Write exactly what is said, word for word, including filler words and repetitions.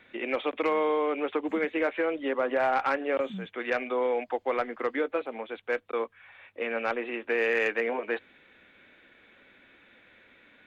Y nosotros, nuestro grupo de investigación lleva ya años estudiando un poco la microbiota, somos expertos en análisis de, de, de